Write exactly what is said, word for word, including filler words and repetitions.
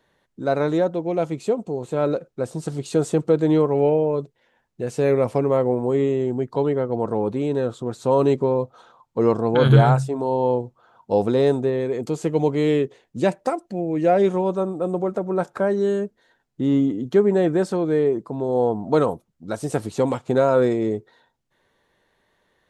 la realidad tocó la ficción, pues, o sea, la, la ciencia ficción siempre ha tenido robots, ya sea de una forma como muy, muy cómica, como Robotines, los supersónicos, o los robots de Ujú. Asimov, o Blender. Entonces, como que ya están, pues, ya hay robots dan- dando vueltas por las calles. ¿Y, y qué opináis de eso? De como, bueno, la ciencia ficción más que nada